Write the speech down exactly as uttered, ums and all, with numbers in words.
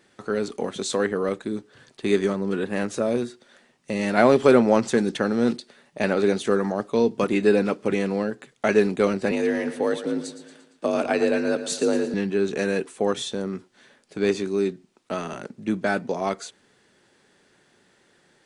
or Sasori Hiroku to give you unlimited hand size. And I only played him once during the tournament, and it was against Jordan Markle, but he did end up putting in work. I didn't go into any of the reinforcements, but I did end up stealing his ninjas, and it forced him to basically uh, do bad blocks.